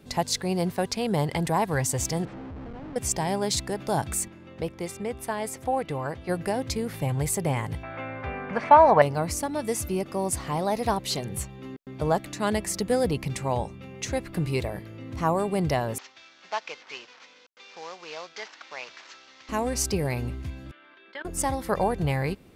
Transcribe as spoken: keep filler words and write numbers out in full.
touchscreen infotainment and driver assistant, with stylish good looks, make this midsize four-door your go-to family sedan. The following are some of this vehicle's highlighted options: electronic stability control, trip computer, power windows, bucket seats, four-wheel disc brakes, power steering. Don't settle for ordinary.